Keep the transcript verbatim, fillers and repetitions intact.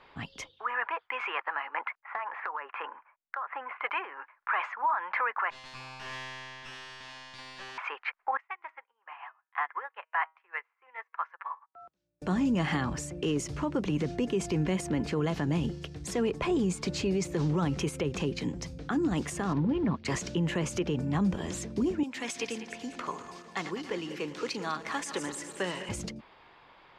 Right. We're a bit busy at the moment. Thanks for waiting. Got things to do? Press one to request message or send us an email and we'll get back to you as soon as possible. Buying a house is probably the biggest investment you'll ever make, so it pays to choose the right estate agent. Unlike some, we're not just interested in numbers, we're interested in people, and we believe in putting our customers first.